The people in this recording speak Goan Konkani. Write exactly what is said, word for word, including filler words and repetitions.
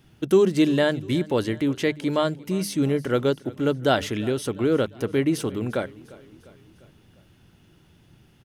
चिंतूर जिल्ल्यांत बी पोझिटिव्हचे किमान तीस युनिट रगत उपलब्ध आशिल्ल्यो सगळ्यो रक्तपेढी सोदून काड.